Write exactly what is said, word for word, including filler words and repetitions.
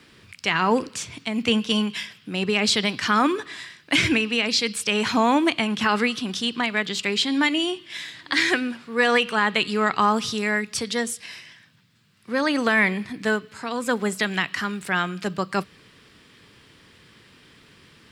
doubt and thinking, maybe I shouldn't come, maybe I should stay home and Calvary can keep my registration money. I'm really glad that you are all here to just really learn the pearls of wisdom that come from the book of